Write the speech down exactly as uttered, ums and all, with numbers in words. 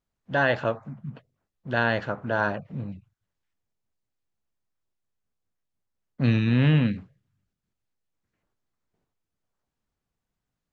ได้ครับได้ครับได้อืมอืม